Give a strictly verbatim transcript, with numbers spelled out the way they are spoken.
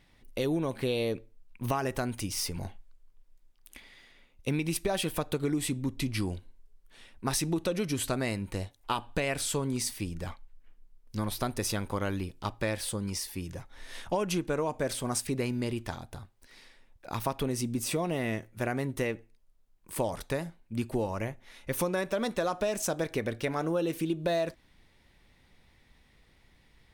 è uno che vale tantissimo. E mi dispiace il fatto che lui si butti giù, ma si butta giù giustamente, ha perso ogni sfida. Nonostante sia ancora lì, ha perso ogni sfida. Oggi però ha perso una sfida immeritata. Ha fatto un'esibizione veramente forte, di cuore, e fondamentalmente l'ha persa perché? Perché Emanuele Filiberto